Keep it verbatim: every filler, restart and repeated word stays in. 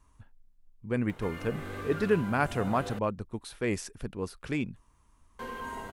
When we told him, it didn't matter much about the cook's face if it was clean.